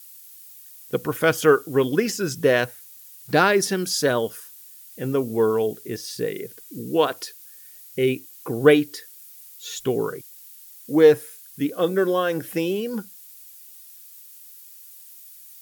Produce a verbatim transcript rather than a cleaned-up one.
The professor releases death, dies himself, and the world is saved. What a great story. With the underlying theme